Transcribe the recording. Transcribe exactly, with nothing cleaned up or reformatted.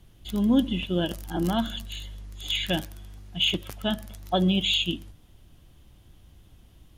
Ҭемуд жәлар амахҽцша ашьапқәа ԥҟаны иршьит.